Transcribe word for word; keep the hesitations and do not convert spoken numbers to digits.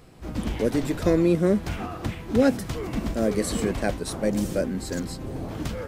What did you call me, huh? What? Oh, I guess I should have tapped the Spidey button since